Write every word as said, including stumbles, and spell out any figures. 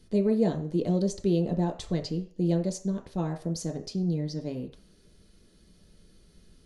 They were young, the eldest being about twenty, the youngest not far from seventeen years of age.